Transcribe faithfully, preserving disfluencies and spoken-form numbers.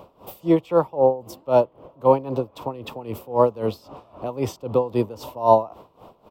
future holds, but going into twenty twenty-four, there's at least stability this fall.